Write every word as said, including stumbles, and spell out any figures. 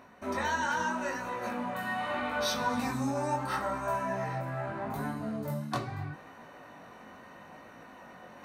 darling, so you won't cry.